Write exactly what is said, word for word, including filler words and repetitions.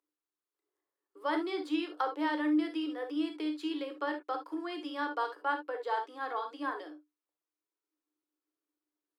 वन्यजीव अभयारण्य दी नदियें ते झीलें पर पक्खरुएं दियां बक्ख बक्ख प्रजातियां रौंह्दियां न।